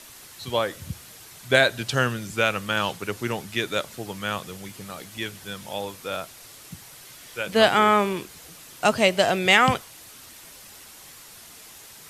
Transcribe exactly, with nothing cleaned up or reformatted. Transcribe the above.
So like that determines that amount, but if we don't get that full amount, then we cannot give them all of that. that the number. um okay, the amount